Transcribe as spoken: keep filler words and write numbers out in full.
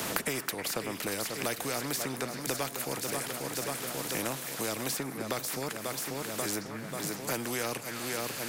eight or seven players. Like we are missing the, the back four, the back four, the back four. You know, we are missing the back four, back four, is a, is a, and we are and we are.